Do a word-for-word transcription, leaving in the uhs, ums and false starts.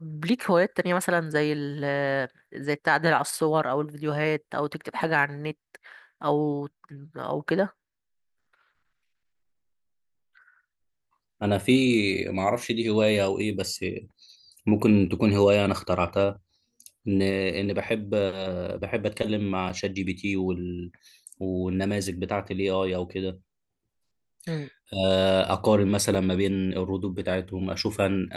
ليك هوايات تانية مثلا زي ال زي التعديل على الصور او الفيديوهات او تكتب حاجة على النت او او كده؟ انا في ما اعرفش دي هوايه او ايه، بس ممكن تكون هوايه انا اخترعتها. ان ان بحب بحب اتكلم مع شات جي بي تي وال والنماذج بتاعه الاي اي او كده. مم. آه، اقارن مثلا ما بين الردود بتاعتهم، اشوف هل